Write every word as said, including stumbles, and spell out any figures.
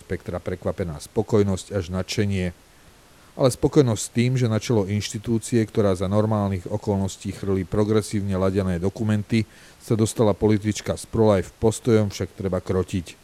Spektra prekvapená spokojnosť až nadšenie. Ale spokojnosť s tým, že na čelo inštitúcie, ktorá za normálnych okolností chrlí progresívne ladené dokumenty, sa dostala politička s pro-life postojom, však treba krotiť.